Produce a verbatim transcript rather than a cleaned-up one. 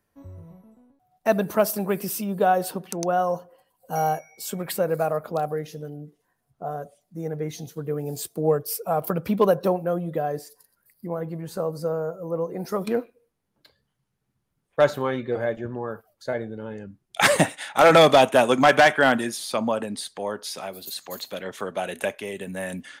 Eben, Preston, great to see you guys. Hope you're well. Uh, super excited about our collaboration and uh, the innovations we're doing in sports. Uh, for the people that don't know you guys, you want to give yourselves a, a little intro here? Preston, why don't you go ahead? You're more exciting than I am. I don't know about that. Look, my background is somewhat in sports. I was a sports bettor for about a decade and then